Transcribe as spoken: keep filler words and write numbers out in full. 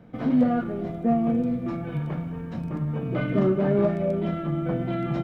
Love me, babe. It's on my way.